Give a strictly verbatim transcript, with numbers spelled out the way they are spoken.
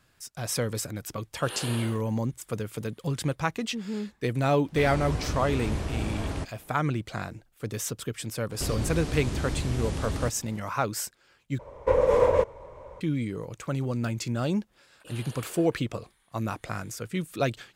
uh, service, and it's about thirteen euro a month for the for the ultimate package. Mm-hmm. They've now they are now trialing a, a family plan for this subscription service. So instead of paying thirteen euro per person in your house, you two euro twenty-one ninety-nine, and you can put four people on that plan. So if you've like